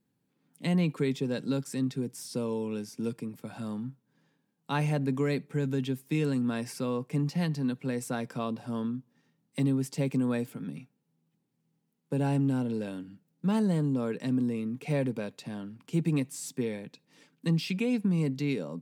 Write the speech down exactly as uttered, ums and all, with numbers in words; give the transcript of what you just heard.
Any creature that looks into its soul is looking for home. I had the great privilege of feeling my soul content in a place I called home, and it was taken away from me. But I am not alone. My landlord, Emmeline, cared about town, keeping its spirit, and she gave me a deal,